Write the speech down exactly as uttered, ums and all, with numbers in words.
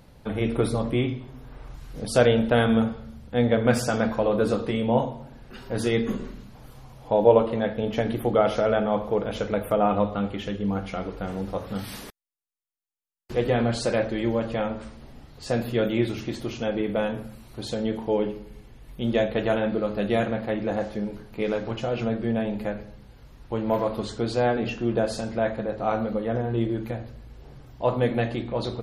Hétköznapi, szerintem engem messze meghalad ez a téma, ezért ha valakinek nincsen kifogása ellen, akkor esetleg felállhatnánk és egy imádságot elmondhatnánk. Kegyelmes, szerető jó Atyánk, Szent Fiad Jézus Krisztus nevében köszönjük, hogy ingyen kegyelemből a Te gyermekeid lehetünk. Kérlek, bocsáss meg bűneinket, hogy magadhoz közel, és küld el szent lelkedet, áld meg a jelenlévőket, add meg nekik azokat